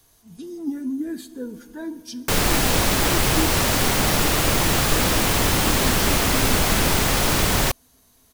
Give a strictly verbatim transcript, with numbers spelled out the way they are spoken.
Winien jestem w tęczy.